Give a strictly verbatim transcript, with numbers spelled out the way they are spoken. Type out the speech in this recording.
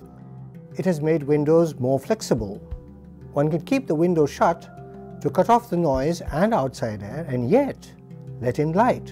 It has made windows more flexible. One can keep the window shut to cut off the noise and outside air and yet let in light.